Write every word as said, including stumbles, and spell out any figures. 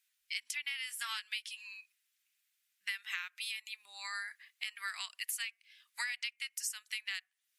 internet is not making them happy anymore, and we're all, it's like we're addicted to something that